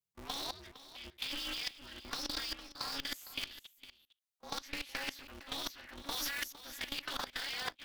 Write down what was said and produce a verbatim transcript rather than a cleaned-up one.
All three tracks were composed by composer specifically called Daya